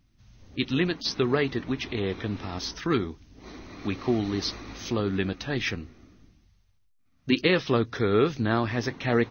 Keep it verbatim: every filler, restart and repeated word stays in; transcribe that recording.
It limits the rate at which air can pass through. We call this flow limitation. The airflow curve now has a characteristic